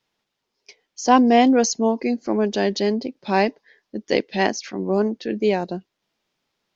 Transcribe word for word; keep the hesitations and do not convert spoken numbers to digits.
Some men were smoking from a gigantic pipe that they passed from one to the other.